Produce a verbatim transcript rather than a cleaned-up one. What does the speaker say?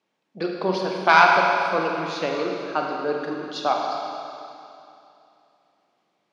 De konservator fan it museum hat de wurken útsocht.